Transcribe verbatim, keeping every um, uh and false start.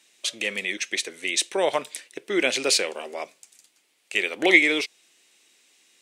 Gemini yksi pilkku viisi Prohon ja pyydän siltä seuraavaa. Kirjoita blogikirjoitus.